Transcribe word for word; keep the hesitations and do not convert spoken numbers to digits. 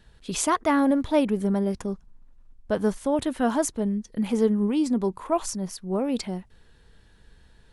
She sat down and played with them a little, but the thought of her husband and his unreasonable crossness worried her.